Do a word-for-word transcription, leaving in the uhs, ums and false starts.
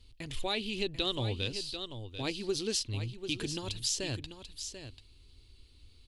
And why he had done all this, why he was listening, he could not have said.